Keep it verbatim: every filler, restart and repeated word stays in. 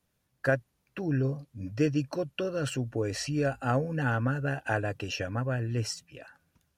Catulo dedicó toda su poesía a una amada a la que llamaba Lesbia.